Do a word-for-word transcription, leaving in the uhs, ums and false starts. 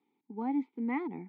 What is the matter?